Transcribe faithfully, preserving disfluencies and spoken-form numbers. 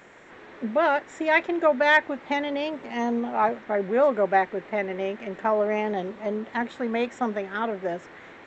But see, I can go back with pen and ink, and I, I will go back with pen and ink and color in and, and actually make something out of this.